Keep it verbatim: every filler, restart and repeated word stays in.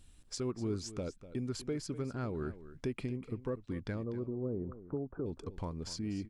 So it was that, in the space of an hour, they came abruptly down a little lane, full tilt upon the sea,